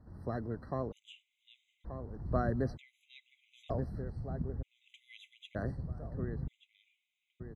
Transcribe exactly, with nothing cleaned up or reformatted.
Flagler College. College. By Mister Mister Flagler. Okay. Tourist.